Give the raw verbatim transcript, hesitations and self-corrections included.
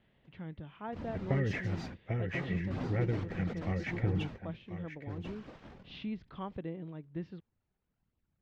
You're trying to hide that noise. Like, as she steps rather than question her belongings, she's confident in like this is